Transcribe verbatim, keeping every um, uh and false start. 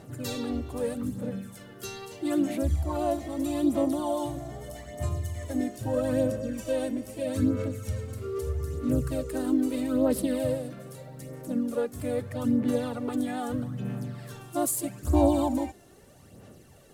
que me encuentre y el recuerdo ni el dolor de mi pueblo y de mi gente. Lo que cambió ayer tendrá que cambiar mañana, así como